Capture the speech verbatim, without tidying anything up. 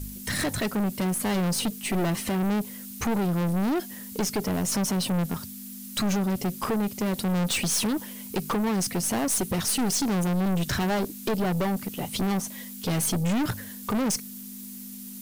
très très connecté à ça et ensuite tu l'as fermé pour y revenir? Est-ce que tu as la sensation d'avoir toujours été connecté à ton intuition? Et comment est-ce que ça s'est perçu aussi dans un monde du travail et de la banque, de la finance qui est assez dur? Comment est-ce